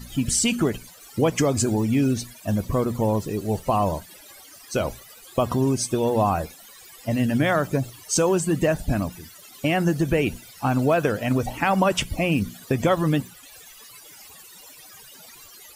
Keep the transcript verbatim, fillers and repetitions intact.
keep secret what drugs it will use and the protocols it will follow. So, Buckaloo is still alive. And in America, so is the death penalty and the debate on whether and with how much pain the government